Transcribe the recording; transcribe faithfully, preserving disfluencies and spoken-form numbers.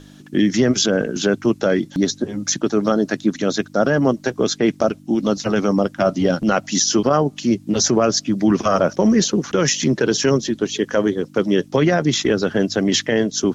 Wiem, że, że tutaj jest przygotowywany taki wniosek na remont tego skateparku nad Zalewem Arkadia, napis Suwałki na suwalskich bulwarach. Pomysłów dość interesujących, dość ciekawych, jak pewnie pojawi się. Ja zachęcam mieszkańców